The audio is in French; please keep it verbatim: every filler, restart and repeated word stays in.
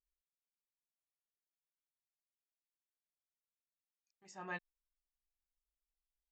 Mais ça m'a